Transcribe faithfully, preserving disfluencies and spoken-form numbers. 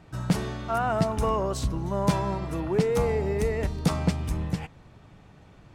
I lost along the way.